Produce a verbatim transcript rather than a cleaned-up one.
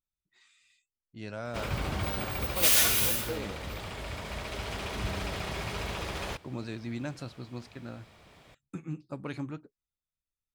Y era para saber de, como de adivinanzas, pues más que nada. O por ejemplo,